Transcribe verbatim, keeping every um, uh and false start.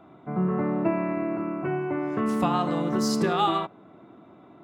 Follow the star.